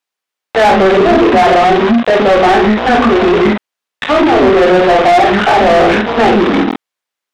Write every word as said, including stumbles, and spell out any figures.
در مورد دیگران قضاوت نکنید تا مورد رقابت قرار نگیرید.